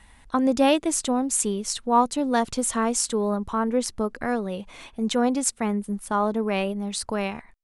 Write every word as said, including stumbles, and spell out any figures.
On the day the storm ceased, Walter left his high stool and ponderous book early, and joined his friends in solid array in their square.